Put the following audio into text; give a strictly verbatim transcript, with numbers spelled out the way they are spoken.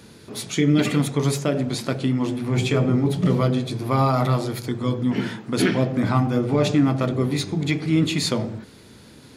Z przyjemnością skorzystaliby z takiej możliwości, aby móc prowadzić dwa razy w tygodniu bezpłatny handel właśnie na targowisku, gdzie klienci są.